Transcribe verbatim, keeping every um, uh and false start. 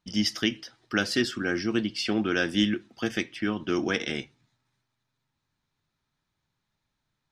District placé sous la juridiction de la ville-préfecture de Weihai.